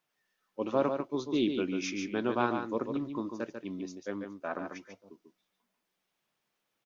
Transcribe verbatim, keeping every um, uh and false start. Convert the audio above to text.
O dva roky později byl již jmenován dvorním koncertním mistrem v Darmstadtu.